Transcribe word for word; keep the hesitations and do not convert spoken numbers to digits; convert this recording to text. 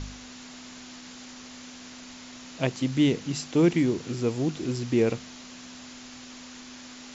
а тебе историю зовут сбер